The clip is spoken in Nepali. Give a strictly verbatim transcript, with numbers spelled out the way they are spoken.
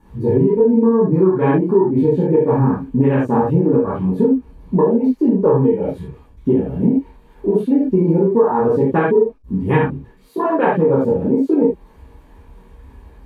जहिले पनि म मेरो गाडीको विशेषज्ञ कहाँ मेरा साथीहरूलाई पठाउँछु, म निश्चिन्त हुने गर्छु, किनभने उसले तिनीहरूको आवश्यकताको ध्यान स्वयं राख्ने गर्छ भने सुने।